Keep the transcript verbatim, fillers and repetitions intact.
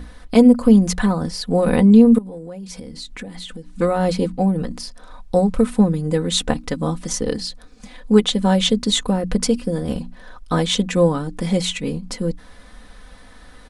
In the Queen's palace were innumerable waiters dressed with variety of ornaments, all performing their respective offices, which if I should describe particularly, I should draw out the history to it.